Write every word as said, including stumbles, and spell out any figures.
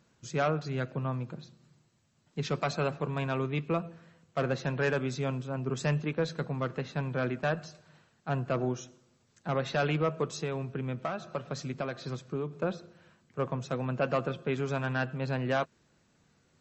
socials i econòmiques. I això passa de forma ineludible per deixar enrere visions androcèntriques que converteixen realitats en tabús. Abaixar l'I V A pot ser un primer pas per facilitar l'accés als productes, però com s'ha comentat, d'altres països han anat més enllà